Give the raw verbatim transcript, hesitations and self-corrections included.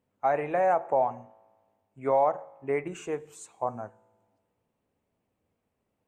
I rely upon your ladyship's honour.